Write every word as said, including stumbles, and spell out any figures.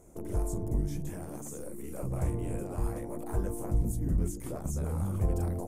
Platz und Brüschi Terrasse, wieder bei mir daheim und alle fanden's übelst klasse. Am Mittag noch